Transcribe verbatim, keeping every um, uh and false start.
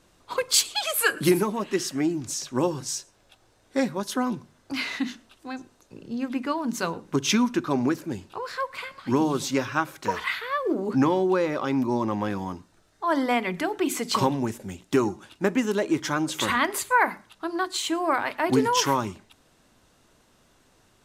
Oh, Jesus! You know what this means, Rose. Hey, what's wrong? Well, you'll be going, so... But you've to come with me. Oh, how can I? Rose, you have to. But how? No way I'm going on my own. Oh, Leonard, don't be such a... Come with me, do. Maybe they'll let you transfer. Transfer? I'm not sure. I, I don't we'll know... We'll try.